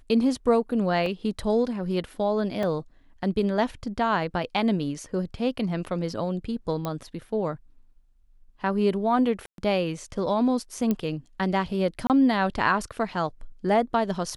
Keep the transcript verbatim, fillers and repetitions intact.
In his broken way, he told how he had fallen ill and been left to die by enemies who had taken him from his own people months before. How he had wandered for days till almost sinking, and that he had come now to ask for help, led by the hospitable